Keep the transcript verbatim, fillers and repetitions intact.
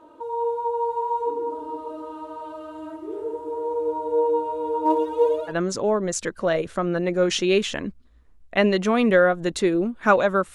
Adams or Mister Clay from the negotiation, and the joinder of the two, however